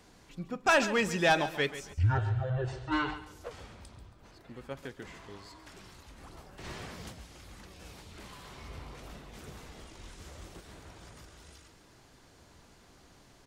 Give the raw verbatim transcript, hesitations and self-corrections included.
Je ne peux pas jouer Zilean en fait. Est-ce qu'on peut faire quelque chose?